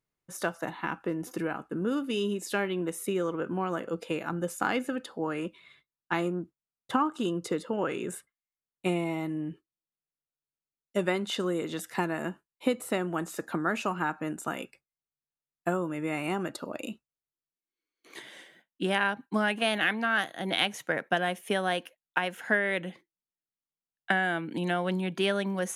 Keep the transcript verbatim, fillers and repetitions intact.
stuff that happens throughout the movie, he's starting to see a little bit more like, okay, I'm the size of a toy. I'm talking to toys. And eventually it just kind of hits him once the commercial happens, like, oh, maybe I am a toy. Yeah. Well, again, I'm not an expert, but I feel like I've heard, um, you know, when you're dealing with